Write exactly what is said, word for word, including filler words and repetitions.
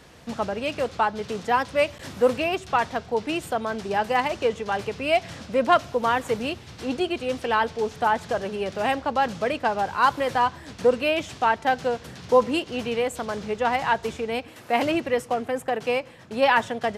खबर ये कि उत्पाद नीति जांच में दुर्गेश पाठक को भी समन दिया गया है। केजरीवाल के पीए विभव कुमार से भी ईडी की टीम फिलहाल पूछताछ कर रही है। तो अहम खबर, बड़ी खबर, आप नेता दुर्गेश पाठक को भी ईडी ने समन भेजा है। आतिशी ने पहले ही प्रेस कॉन्फ्रेंस करके ये आशंका